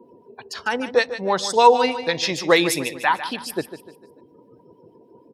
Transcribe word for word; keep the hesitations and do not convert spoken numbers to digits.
a tiny bit more slowly, then she's raising it. That keeps the